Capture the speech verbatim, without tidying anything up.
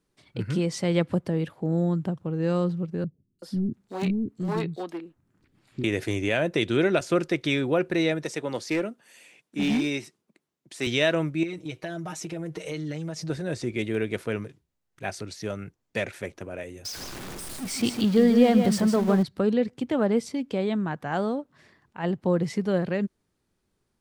Y Ujú. que se haya puesto a vivir juntas, por Dios, por Dios. Mm, Muy, Muy muy útil. útil. Y definitivamente, y tuvieron la suerte que igual previamente se conocieron Ujú. y se llevaron bien y estaban básicamente en la misma situación, así que yo creo que fue el- la solución perfecta para ellas. Sí, y yo diría, empezando con spoiler, ¿qué te parece que hayan matado al pobrecito de Ren?